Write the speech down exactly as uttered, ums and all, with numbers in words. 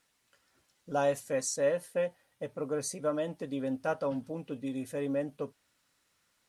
La F S F è progressivamente diventata un punto di riferimento